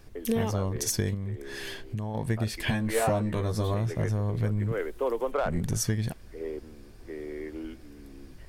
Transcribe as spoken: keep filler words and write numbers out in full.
Ja. Also deswegen, no, wirklich kein Front oder sowas. Also wenn, das ist wirklich